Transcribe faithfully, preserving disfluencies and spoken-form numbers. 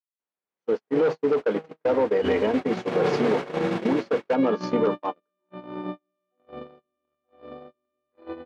Su estilo ha sido calificado de elegante y subversivo, muy cercano al cyberpunk.